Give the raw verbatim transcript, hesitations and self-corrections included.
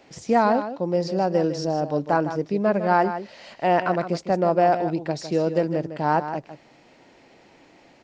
com és la dels voltants de Pi Margall, amb aquesta nova ubicació del mercat.